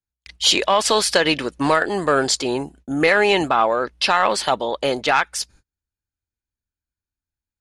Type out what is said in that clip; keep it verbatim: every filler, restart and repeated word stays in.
She also studied with Martin Bernstein, Marion Bauer, Charles Hubble and Jacques